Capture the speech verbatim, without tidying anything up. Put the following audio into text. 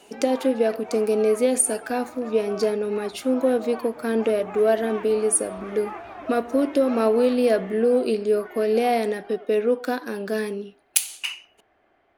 vitatu vya kutengenezea sakafu vya njano machungwa viko kando ya duara mbili za bluu. Maputo mawili ya bluu iliyokolea yanapeperuka angani.